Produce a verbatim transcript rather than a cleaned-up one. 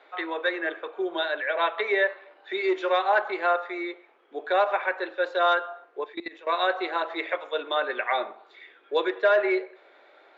وبين الحكومة العراقية في إجراءاتها في مكافحة الفساد وفي إجراءاتها في حفظ المال العام. وبالتالي